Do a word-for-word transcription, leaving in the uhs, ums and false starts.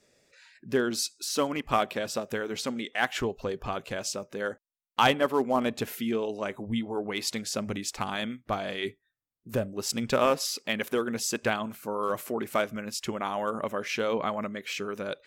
There's so many podcasts out there. There's so many actual play podcasts out there. I never wanted to feel like we were wasting somebody's time by them listening to us. And if they're going to sit down for a forty-five minutes to an hour of our show, I want to make sure that